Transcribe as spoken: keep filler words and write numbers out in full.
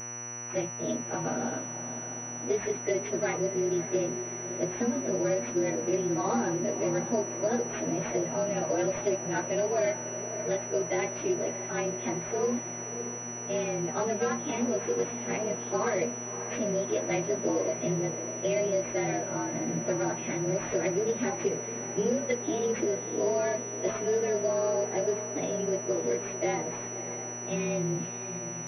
I think uh, this is good to write with Rudy did. But some of the words were really long, but they were whole quotes, and I said, oh no, oil stick, not gonna work. Let's go back to like fine pencil. And on the raw canvas, it was kind of hard to make it legible in the areas that are on the raw canvas, so I really had to move the painting to the floor, a smoother wall. I was playing with what works best. And